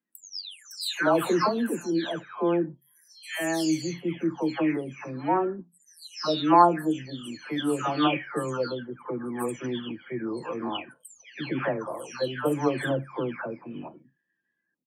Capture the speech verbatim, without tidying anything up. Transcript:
License between Xcode and G C C four point eight point one, but not with Visual Studio. I'm not sure whether this code will work in Visual Studio or not. You can try it out, but it does work in Xcode five point one.